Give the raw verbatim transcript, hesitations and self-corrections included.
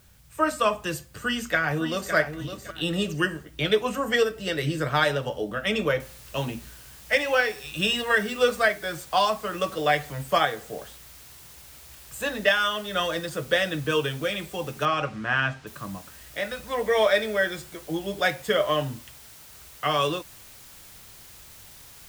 First off, this priest guy who priest looks guy like, who looks like, and he's re- and it was revealed at the end that he's a high level ogre. Anyway, Oni. Anyway, he he looks like this author lookalike from Fire Force, sitting down, you know, in this abandoned building, waiting for the god of math to come up. And this little girl, anywhere, just who looked like to um, uh, look.